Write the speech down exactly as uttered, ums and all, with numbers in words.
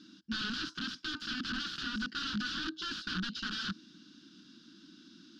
Nella nostra spazio interesse musicale di oggi si avvicina